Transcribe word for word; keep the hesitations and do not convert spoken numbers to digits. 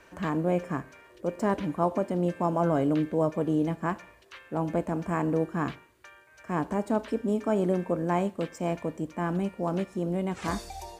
ทานด้วยค่ะรสชาติของเขาก็จะมีความอร่อยลงตัวพอดีนะคะลองไปทำทานดูค่ะค่ะถ้าชอบคลิปนี้ก็อย่าลืมกดไลค์กดแชร์กดติดตามให้ครัวแม่คิมด้วยนะคะ